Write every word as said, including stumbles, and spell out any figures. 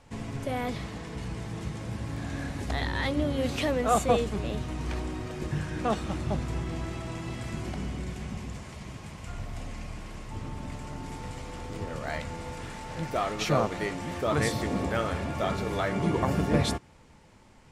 Dad, I, I knew you'd come and oh. save me. Yeah, right. You thought it was Sean, over, didn't you? You thought listen, that shit was done. You thought your life was... You are the best.